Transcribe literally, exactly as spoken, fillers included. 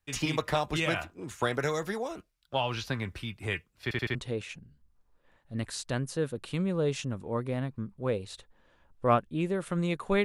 team accomplishment. Yeah. Frame it however you want. Well, I was just thinking Pete hit fermentation, an extensive accumulation of organic waste brought either from the equator